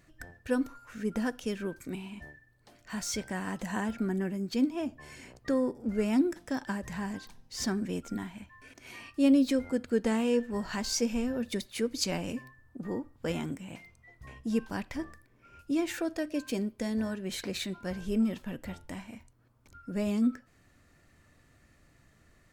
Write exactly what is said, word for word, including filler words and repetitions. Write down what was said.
प्रमुख विधा के रूप में है। हास्य का आधार मनोरंजन है तो व्यंग का आधार संवेदना है। यानी जो गुदगुदाए वो हास्य है और जो चुभ जाए वो व्यंग है। ये पाठक या श्रोता के चिंतन और विश्लेषण पर ही निर्भर करता है। व्यंग